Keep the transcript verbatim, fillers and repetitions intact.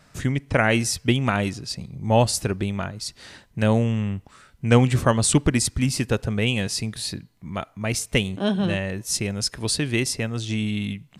o filme traz bem mais, assim, mostra bem mais. Não, não de forma super explícita também, assim, mas tem, uhum. né, cenas que você vê, cenas de